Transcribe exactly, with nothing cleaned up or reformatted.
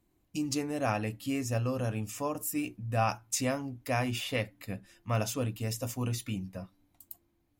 In generale chiese allora rinforzi da Chiang Kai-shek, ma la sua richiesta fu respinta.